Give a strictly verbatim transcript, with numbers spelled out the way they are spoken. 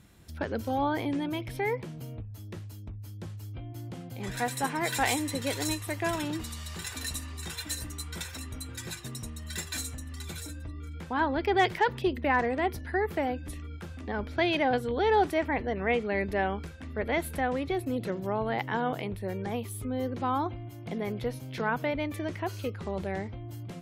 Put the bowl in the mixer and press the heart button to get the mixer going. Wow, look at that cupcake batter, that's perfect. Now Play-Doh is a little different than regular dough. For this dough, we just need to roll it out into a nice smooth ball and then just drop it into the cupcake holder.